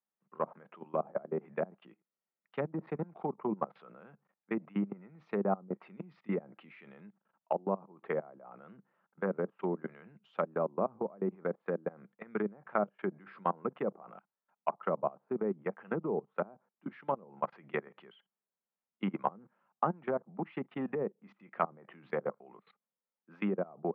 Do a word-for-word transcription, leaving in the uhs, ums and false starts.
rahmetullahi aleyh der ki, kendisinin kurtulmasını ve dininin selametini isteyen kişinin Allahu Teala'nın ve Resulünün sallallahu aleyhi ve sellem emrine karşı düşmanlık yapana, akrabası ve yakını da olsa düşman olması gerekir. İman ancak bu şekilde istikamet üzere olur. Zira bu